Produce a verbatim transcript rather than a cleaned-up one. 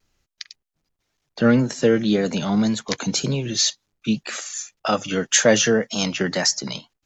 During the third year, the omens will continue to speak of your treasure and your destiny.